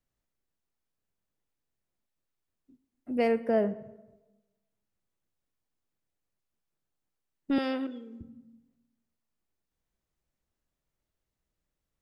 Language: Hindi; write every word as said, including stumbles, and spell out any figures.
बिल्कुल। हम्म।